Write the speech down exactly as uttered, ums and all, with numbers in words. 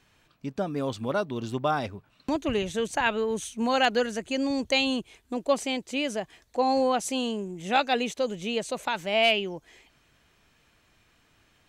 e também aos moradores do bairro. Muito lixo, sabe? Os moradores aqui não tem, não conscientiza com, assim, joga lixo todo dia, sofá velho.